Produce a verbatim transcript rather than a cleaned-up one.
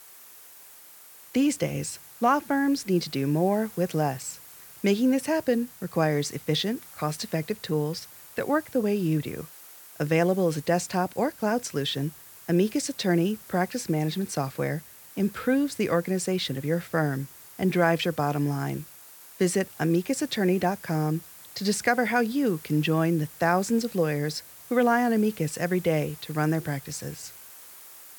These days, law firms need to do more with less. Making this happen requires efficient, cost-effective tools that work the way you do. Available as a desktop or cloud solution, Amicus Attorney Practice Management Software improves the organization of your firm and drives your bottom line. Visit amicus attorney dot com to discover how you can join the thousands of lawyers who rely on Amicus every day to run their practices.